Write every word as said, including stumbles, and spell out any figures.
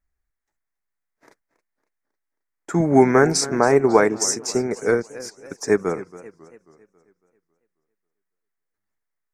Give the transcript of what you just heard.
Two women smile while sitting at a table.